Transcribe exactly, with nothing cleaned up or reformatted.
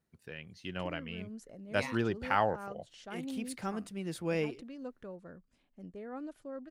things. You know what I mean? That's really powerful. It keeps coming to me this way. To be looked over, and there on the floor